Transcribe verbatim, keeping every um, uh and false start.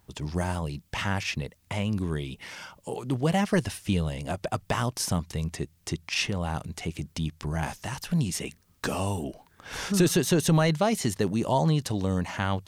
rallied, passionate, angry, whatever the feeling about something, to to chill out and take a deep breath. That's when you say, go. So, so, so, so my advice is that we all need to learn how